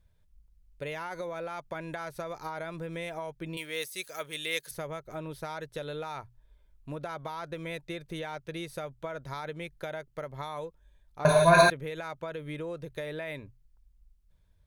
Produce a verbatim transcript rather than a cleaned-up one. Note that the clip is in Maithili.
प्रयागवला पण्डासभ आरम्भमे औपनिवेशिक अभिलेखसभक अनुसार चललाह, मुदा बादमे तीर्थयात्रीसभपर धार्मिक करक प्रभाव स्पष्ट भेला पर विरोध कयलनि।